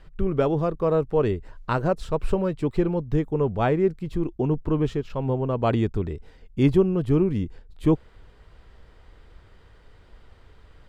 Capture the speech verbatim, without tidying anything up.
টুল ব্যবহার করার পরে, আঘাত সবসময় চোখের মধ্যে কোনও বাইরের কিছুর অনুপ্রবেশের সম্ভাবনা বাড়িয়ে তোলে। এ জন্য জরুরি চোখ